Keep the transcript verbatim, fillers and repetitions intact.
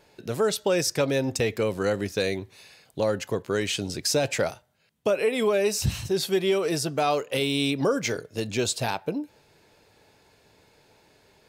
The first place, come in, take over everything, large corporations, et cetera. But anyways, this video is about a merger that just happened.